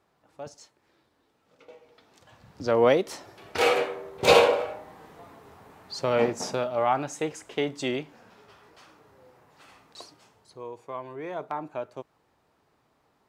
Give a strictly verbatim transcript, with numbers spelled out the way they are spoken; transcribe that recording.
First, the weight. So it's uh, around six kilograms. So from rear bumper to